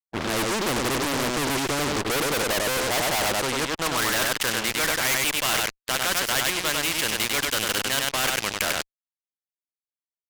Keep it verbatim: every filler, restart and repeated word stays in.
माहिती तंत्रज्ञानाचे विकास भारताचा सारा प्रयत्न म्हणल्यार चंदीगड आय टी पार्क, ताकाच राजीव गांधी चंदीगड तंत्रज्ञान पार्क म्हणटात.